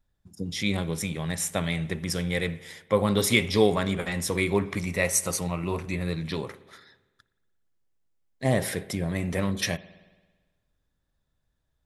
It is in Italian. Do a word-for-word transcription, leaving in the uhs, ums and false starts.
Canzoncina così, onestamente, bisognerebbe... Poi quando si è giovani penso che i colpi di testa sono all'ordine del giorno. Eh, effettivamente non c'è.